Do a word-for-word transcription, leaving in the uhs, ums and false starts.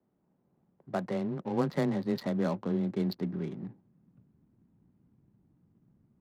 But then, Ovaltine has this habit of going against the grain.